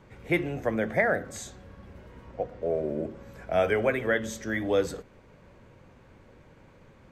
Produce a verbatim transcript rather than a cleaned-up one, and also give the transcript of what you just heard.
hidden from their parents. Uh-oh. Uh, their wedding registry was